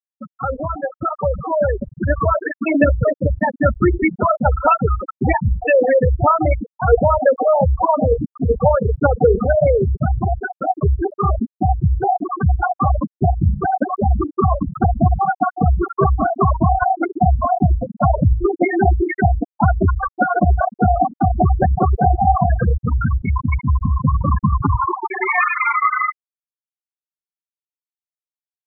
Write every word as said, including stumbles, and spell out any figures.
I want to cover good. The brothers in the places that the free people are coming. Yes, still in the coming. I want to go coming. The voice of the way.